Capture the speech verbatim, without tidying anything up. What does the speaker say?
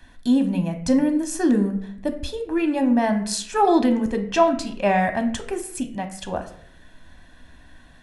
Evening at dinner in the saloon, the pea-green young man strolled in with a jaunty air and took his seat next to us.